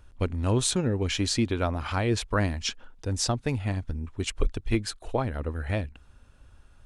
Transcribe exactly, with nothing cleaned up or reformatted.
But no sooner was she seated on the highest branch than something happened which put the pigs quite out of her head.